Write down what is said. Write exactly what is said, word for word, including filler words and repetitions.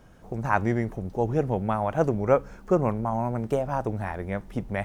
ผมถามจริงๆผมกลัวเพื่อนผมเมาถ้าสมมุติว่าเพื่อนผมเมาแล้วมันแก้ผ้าตรงหาอย่างเงี้ยผิดไหม